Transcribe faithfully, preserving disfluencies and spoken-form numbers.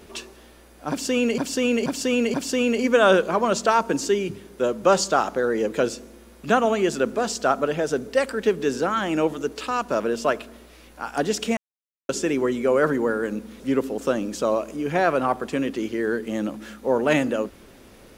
I've seen, I've seen, I've seen, I've seen even a, I want to stop and see the bus stop area, because not only is it a bus stop, but it has a decorative design over the top of it. It's like, I just can't a city where you go everywhere and beautiful things. So you have an opportunity here in Orlando.